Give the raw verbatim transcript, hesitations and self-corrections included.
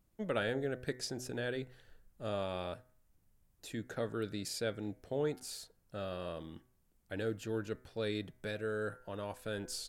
but I am going to pick Cincinnati uh, to cover the seven points. Um, I know Georgia played better on offense